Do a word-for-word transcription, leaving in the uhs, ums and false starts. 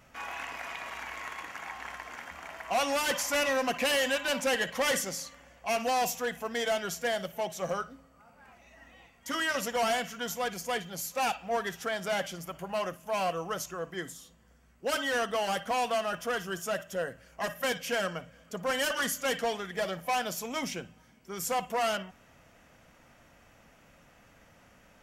Unlike Senator McCain, it didn't take a crisis on Wall Street for me to understand that folks are hurting. Two years ago, I introduced legislation to stop mortgage transactions that promoted fraud or risk or abuse. One year ago, I called on our Treasury Secretary, our Fed Chairman, to bring every stakeholder together and find a solution to the subprime